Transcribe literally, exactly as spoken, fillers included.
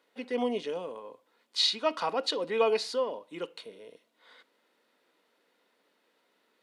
하기 때문이죠. 지가 가봤자 어딜 가겠어. 이렇게